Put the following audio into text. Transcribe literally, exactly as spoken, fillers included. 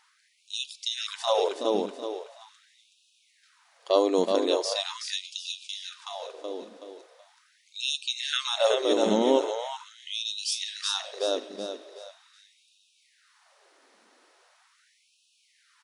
الفور قوله فليغسل الفور لكن حمله الجمهور على الاستحباب